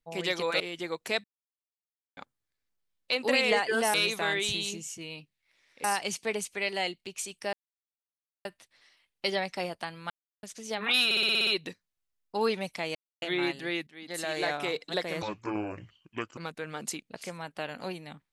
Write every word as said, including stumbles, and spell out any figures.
que Uy, qué llegó, top. eh, llegó Kep, Uy, entre la, ellos la Stan, sí, sí, Avery. sí. Ah, es- espera, espera, la del Pixie Cat, ella me caía tan mal. ¿Cómo es que se llama? Reed, Uy, me caía de Reed, mal. Reed, Reed, Yo la sí, la que, odiaba, me la que caía, Mataron, la que mató el man, sí. la que mataron. Uy, no.